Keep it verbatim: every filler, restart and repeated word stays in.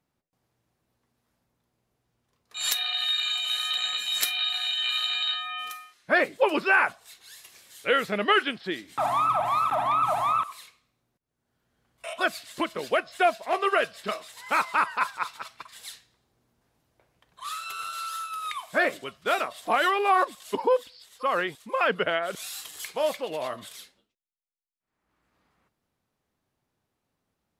Hey, what was that? There's an emergency. Let's put the wet stuff on the red stuff. Hey, was that a fire alarm? Oops, sorry, my bad. False alarm.